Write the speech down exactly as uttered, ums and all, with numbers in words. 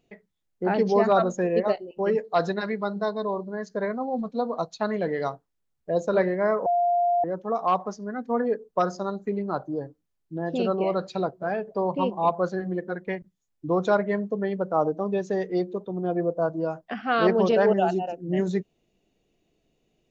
क्योंकि वो अच्छा, ज्यादा हम सही भी रहेगा। कर लेंगे। कोई अजनबी बंदा अगर ऑर्गेनाइज करेगा ना, वो मतलब अच्छा नहीं लगेगा। ऐसा लगेगा यार, थोड़ा आपस में ना थोड़ी पर्सनल फीलिंग आती है, नेचुरल ठीक है। और अच्छा लगता है। तो हम ठीक है। आपस में मिलकर के दो चार गेम तो मैं ही बता देता हूँ। जैसे एक तो तुमने अभी बता दिया, हाँ, एक मुझे होता है वो वाला म्यूजिक रखना है। म्यूजिक